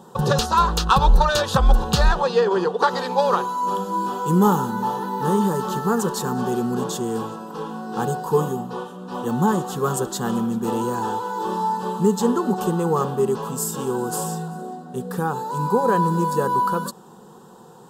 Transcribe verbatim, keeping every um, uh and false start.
tesa abukoresha mu kugewe yewe ukagira ingorane. Imana nayihaye ikibanza cya mbere muri jewe, ariko yo yampaye ikibanza cya nyuma imbere yayo. Nije ndo mukene wa mbere ku isi yose, eka ingorane n'ivyaduka